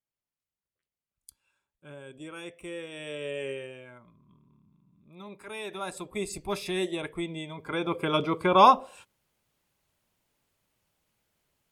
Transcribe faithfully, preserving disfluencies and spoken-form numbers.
Eh, direi che non credo, adesso qui si può scegliere, quindi non credo che la giocherò.